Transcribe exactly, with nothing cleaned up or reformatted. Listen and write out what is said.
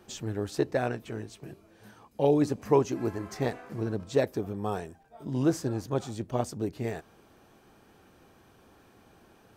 instrument or sit down at your instrument, always approach it with intent, with an objective in mind. Listen as much as you possibly can.